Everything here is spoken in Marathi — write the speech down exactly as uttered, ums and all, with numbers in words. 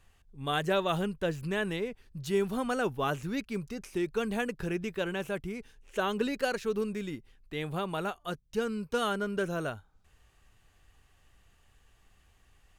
माझ्या वाहन तज्ज्ञाने जेव्हा मला वाजवी किंमतीत सेकंड हँड खरेदी करण्यासाठी चांगली कार शोधून दिली तेव्हा मला अत्यंत आनंद झाला.